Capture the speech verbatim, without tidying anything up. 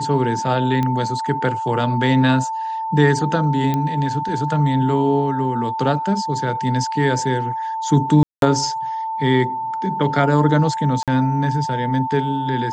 sobresalen, huesos que perforan venas. De eso también, en eso, eso también lo, lo, lo tratas, o sea, tienes que hacer suturas, eh, tocar órganos que no sean necesariamente el el